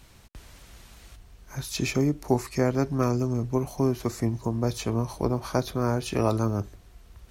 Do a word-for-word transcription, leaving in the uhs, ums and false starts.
از چشای پف کردهت معلومه. برو خودتو فیلم کن بچه، من خودم ختم هرچی قلمم.